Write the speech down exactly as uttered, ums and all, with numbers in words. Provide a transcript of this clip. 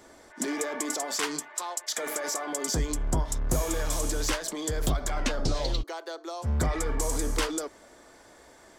Leave that bitch on scene. Skirt face, I'm on scene. Uh, don't let hoe just ask me if I got that blow. Got that blow. Call it broke, hit pull up.